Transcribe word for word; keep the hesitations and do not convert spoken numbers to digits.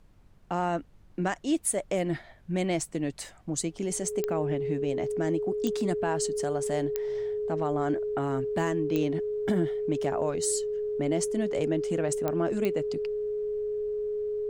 Uh, mä itse en menestynyt musiikillisesti kauhean hyvin. Et mä en niinku ikinä päässyt sellaiseen tavallaan uh, bändiin, mikä olisi menestynyt. Ei me nyt hirveästi varmaan yritetty.